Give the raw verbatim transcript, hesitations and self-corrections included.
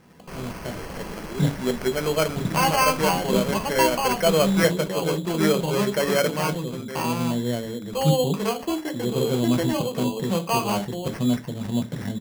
Y en primer lugar, muchísimas gracias por haberse acercado aquí a estos estudios de Calle Armas. Donde... una idea de, de equipo. Yo creo que lo más importante es que las personas que nos hemos presentado